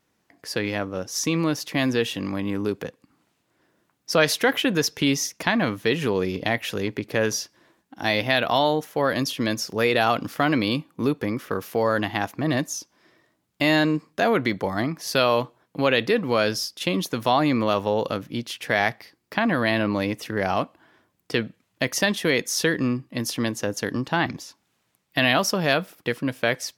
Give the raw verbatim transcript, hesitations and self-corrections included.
So you have a seamless transition when you loop it. So I structured this piece kind of visually, actually, because I had all four instruments laid out in front of me, looping for four and a half minutes, and that would be boring. So what I did was change the volume level of each track kind of randomly throughout to accentuate certain instruments at certain times. And I also have different effects